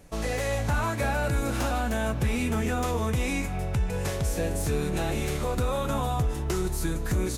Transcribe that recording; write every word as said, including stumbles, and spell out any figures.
上がる花火のように切ないほどの美し